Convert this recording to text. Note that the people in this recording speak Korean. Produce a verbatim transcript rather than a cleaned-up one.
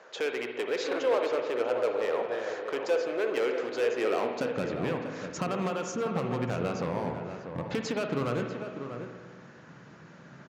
쳐야 되기 때문에 신중하게 선택을 한다고 해요. 글자 수는 열두 자에서 열아홉 자까지고요. 사람마다 쓰는 방법이 달라서 필치가 드러나는